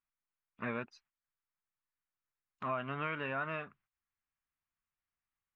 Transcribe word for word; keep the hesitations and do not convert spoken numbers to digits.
Evet. Aynen öyle yani.